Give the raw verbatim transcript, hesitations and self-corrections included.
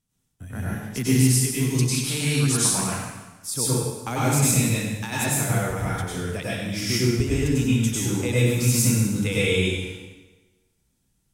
Right? It is it will decay your spine. So, so are you saying then, as a chiropractor, that you should build into every single day